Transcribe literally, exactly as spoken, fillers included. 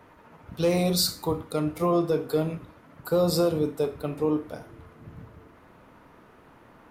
Players could control the gun cursor with the control pad.